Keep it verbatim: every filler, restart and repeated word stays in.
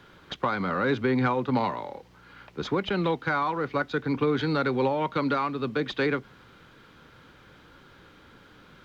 Primary is being held tomorrow. The switch in locale reflects a conclusion that it will all come down to the big state of